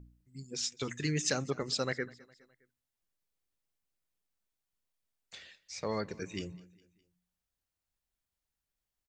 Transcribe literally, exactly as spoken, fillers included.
مين يا اسطى؟ انت قلت لي ميسي عنده كام سنة كده؟ سبعة وتلاتين.